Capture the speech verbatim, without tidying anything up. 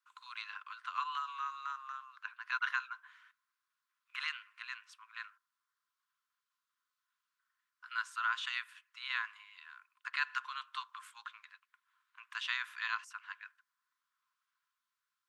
الكوري ده، قلت الله الله الله الله ده احنا كده دخلنا. جلين جلين اسمه جلين. انا الصراحه شايف دي يعني تكاد تكون التوب في ووكينج ديد. انت شايف ايه احسن حاجات؟